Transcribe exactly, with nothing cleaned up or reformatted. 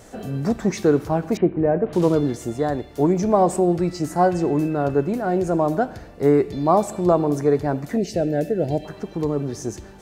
Bu tuşları farklı şekillerde kullanabilirsiniz. Yani oyuncu mouse olduğu için sadece oyunlarda değil, aynı zamanda e, mouse kullanmanız gereken bütün işlemlerde rahatlıkla kullanabilirsiniz.